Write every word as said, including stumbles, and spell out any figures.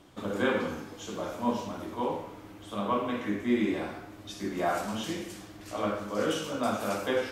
Μπερδεύουμε σε βαθμό σημαντικό στο να βάλουμε κριτήρια στη διάγνωση, αλλά να μπορέσουμε να θεραπεύσουμε